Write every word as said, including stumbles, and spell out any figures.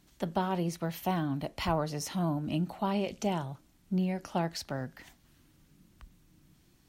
The bodies were found at Powers' home in Quiet Dell, near Clarksburg.